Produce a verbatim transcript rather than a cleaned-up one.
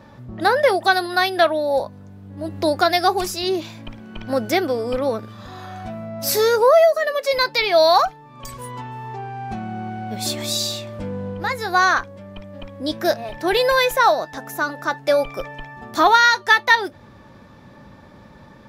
なんでお金もないんだろう。もっとお金が欲しい。もう全部売ろう。すごいお金持ちになってるよ。よしよし。まずは肉、えー、鶏の餌をたくさん買っておく。パワー型う